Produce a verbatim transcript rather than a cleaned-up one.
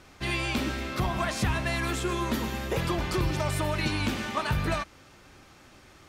Qu'on voit jamais le jour et qu'on couche dans son lit en appelant.